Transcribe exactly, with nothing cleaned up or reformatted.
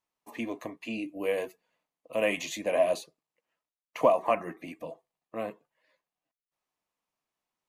people compete with an agency that has twelve hundred people, right?